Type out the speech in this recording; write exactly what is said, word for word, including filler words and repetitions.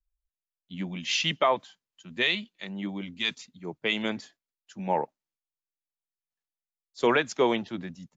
you will ship out today and you will get your payment tomorrow. So let's go into the details.